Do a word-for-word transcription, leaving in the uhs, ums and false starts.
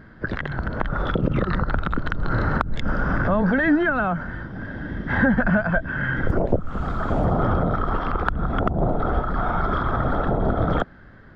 Un plaisir là.